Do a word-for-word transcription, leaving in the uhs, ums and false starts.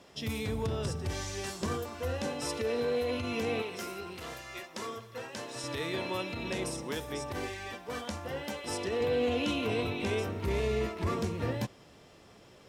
She would stay in one place, stay in one place, stay in one place with me, stay in one place, stay in one place.